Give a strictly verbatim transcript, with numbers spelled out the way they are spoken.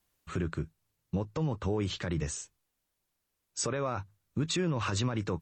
古く、最も遠い光です。それは宇宙の始まりと